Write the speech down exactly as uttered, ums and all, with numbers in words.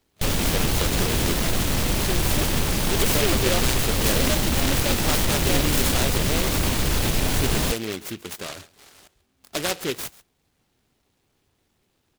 Superstar. I got this.